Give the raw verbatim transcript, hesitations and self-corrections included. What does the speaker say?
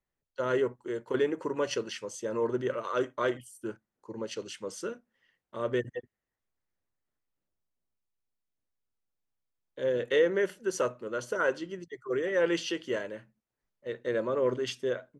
Daha yok. E, koloni kurma çalışması. Yani orada bir ay, ay üstü kurma çalışması. A B D. E, E M F de satmıyorlar. Sadece gidecek oraya yerleşecek yani. E- eleman orada işte